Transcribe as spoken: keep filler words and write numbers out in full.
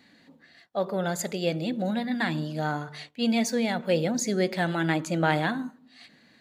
ဩဂုတ်လဆယ့်တစ်ရက်နေ့မိုးလင်းနှစ်နာရီကပြည်내ဆိုရအဖွဲ့ရုံးစည်းဝေးခန်းမ၌ကျင်းပရာ